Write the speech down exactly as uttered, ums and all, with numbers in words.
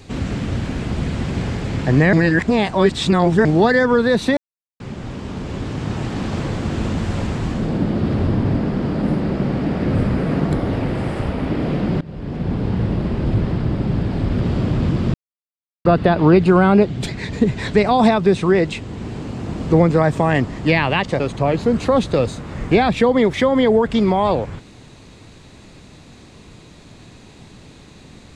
And then with your hand, oh, it snows, whatever this is. Got that ridge around it. They all have this ridge, the ones that I find. Yeah, that's us, Tyson, trust us. Yeah, show me show me a working model.